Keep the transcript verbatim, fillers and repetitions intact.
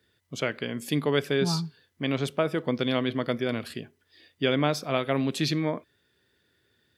O sea, que en cinco veces wow. menos espacio contenía la misma cantidad de energía. Y además alargaron muchísimo